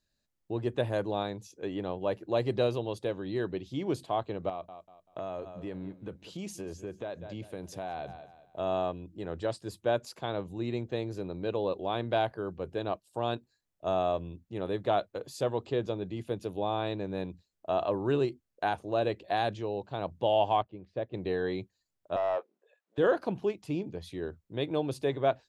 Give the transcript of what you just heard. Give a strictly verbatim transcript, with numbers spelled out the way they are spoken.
will get the headlines, uh, you know, like like it does almost every year. But he was talking about uh, the the pieces that that defense had. Um, you know, Justice Betts kind of leading things in the middle at linebacker, but then up front, um, you know, they've got several kids on the defensive line, and then uh, a really athletic, agile, kind of ball hawking secondary. Uh, they're a complete team this year. Make no mistake about it.